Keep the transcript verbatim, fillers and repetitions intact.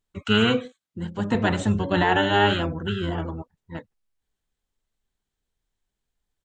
que después te parece un poco larga y aburrida, como que